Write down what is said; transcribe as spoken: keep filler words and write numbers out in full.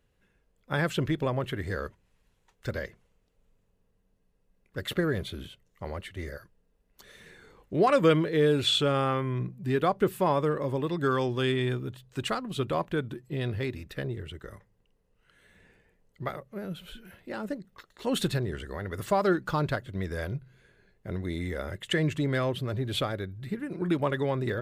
I have some people I want you to hear today. Experiences I want you to hear. One of them is um, the adoptive father of a little girl. The, the the child was adopted in Haiti ten years ago. About, well, yeah, I think close to ten years ago. Anyway, the father contacted me then, and we uh, exchanged emails, and then he decided he didn't really want to go on the air.